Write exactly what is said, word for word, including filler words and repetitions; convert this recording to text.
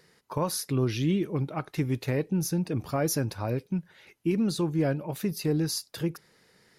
Kost, Logis und Aktivitäten sind im Preis enthalten, ebenso wie ein offizielles Trix.